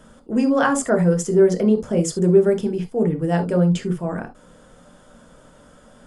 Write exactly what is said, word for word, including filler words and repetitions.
We will ask our host if there is any place where the river can be forded without going too far up.